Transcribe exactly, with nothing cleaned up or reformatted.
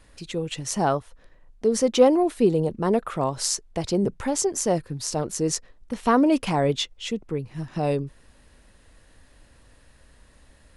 to George herself, there was a general feeling at Manor Cross that in the present circumstances the family carriage should bring her home.